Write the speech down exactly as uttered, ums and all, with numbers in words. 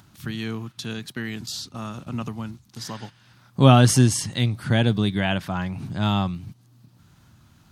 for you to experience uh, another win this level? Well, this is incredibly gratifying. Um,